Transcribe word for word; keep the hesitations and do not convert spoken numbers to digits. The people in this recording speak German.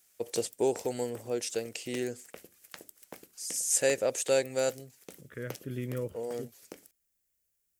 ob das Bochum und Holstein Kiel safe absteigen werden. Okay, die liegen ja auch. Und